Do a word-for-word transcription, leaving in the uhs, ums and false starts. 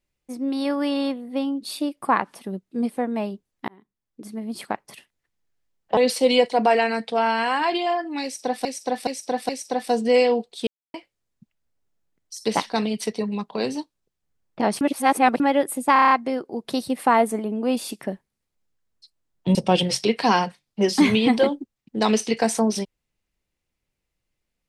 dois mil e vinte e quatro, me formei. É, dois mil e vinte e quatro. Aí seria trabalhar na tua área, mas para faz, para faz, para faz, para fazer o que Tá. especificamente? Você tem alguma coisa? Então, acho que precisar saber primeiro, você sabe o que que faz a linguística? Você pode me explicar? Resumido, dá uma explicaçãozinha.